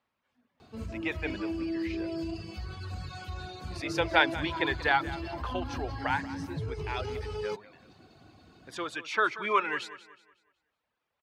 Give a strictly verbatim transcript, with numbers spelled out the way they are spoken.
to get them into leadership. You see, sometimes we can adapt cultural practices without even knowing it. And so as a church, we want to understand